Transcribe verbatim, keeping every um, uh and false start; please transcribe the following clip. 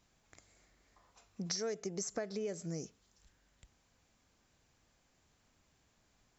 джой ты бесполезный